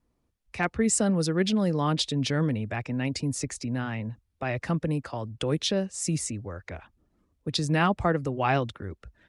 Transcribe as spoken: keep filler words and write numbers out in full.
Capri Sun was originally launched in Germany back in nineteen sixty-nine by a company called Deutsche Sisi Werke, which is now part of the Wild Group,